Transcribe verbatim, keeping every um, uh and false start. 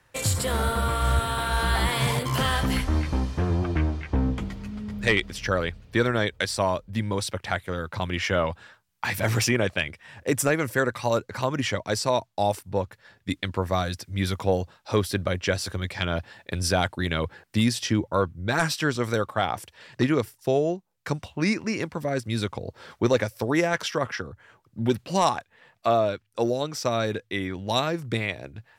Hey, it's Charlie. The other night, I saw the most spectacular comedy show I've ever seen, I think. It's not even fair to call it a comedy show. I saw Off Book, the improvised musical hosted by Jessica McKenna and Zach Reno. These two are masters of their craft. They do a full, completely improvised musical with like a three-act structure with plot, uh, alongside a live band